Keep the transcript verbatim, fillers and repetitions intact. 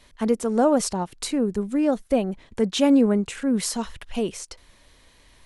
And it's the lowest of, too, the real thing, the genuine, true soft paste.